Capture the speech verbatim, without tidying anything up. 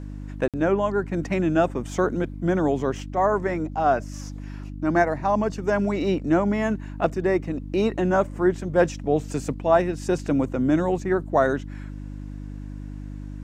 that no longer contain enough of certain minerals are starving us. No matter how much of them we eat, no man of today can eat enough fruits and vegetables to supply his system with the minerals he requires